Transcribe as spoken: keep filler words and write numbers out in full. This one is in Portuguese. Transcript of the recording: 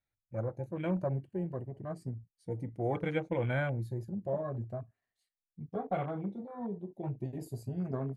Ela até falou, não, tá muito bem, pode continuar assim. Só, tipo, outra já falou, não, isso aí você não pode, tá? Então, cara, vai muito do, do contexto, assim, de onde